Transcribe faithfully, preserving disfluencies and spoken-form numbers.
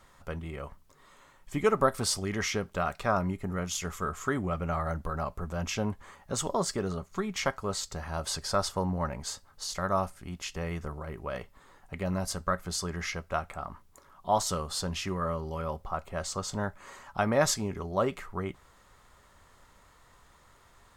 Bendio. If you go to breakfast leadership dot com, you can register for a free webinar on burnout prevention, as well as get as a free checklist to have successful mornings. Start off each day the right way. Again, that's at breakfast leadership dot com. Also, since you are a loyal podcast listener, I'm asking you to like, rate,